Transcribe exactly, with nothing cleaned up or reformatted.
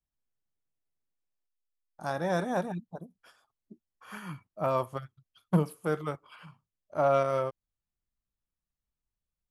अरे अरे अरे अरे। अ, फिर फिर